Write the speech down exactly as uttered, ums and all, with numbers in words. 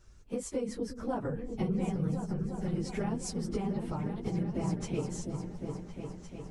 His face was clever and manly, but his dress was dandified and in bad taste.